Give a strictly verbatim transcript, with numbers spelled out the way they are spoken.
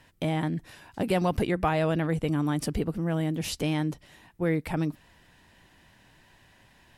And again, we'll put your bio and everything online so people can really understand where you're coming from.